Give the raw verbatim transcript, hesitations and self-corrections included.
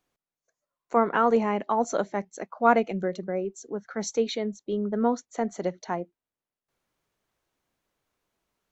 Formaldehyde also affects aquatic invertebrates, with crustaceans being the most sensitive type.